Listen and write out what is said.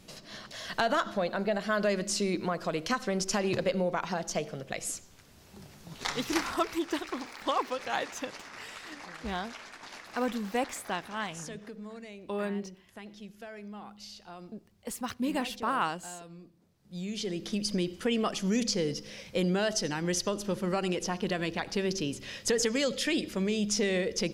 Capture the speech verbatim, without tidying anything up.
At that point, I'm going to hand over to my colleague Catherine to tell you a bit more about her take on the place. Ich bin überhaupt nicht darauf vorbereitet. Ja. Aber du wächst da rein. So good morning und thank you very much. Um, es macht mega Spaß. Um, usually keeps me pretty much rooted in Merton. I'm responsible for running its academic activities. So it's a real treat for me to, to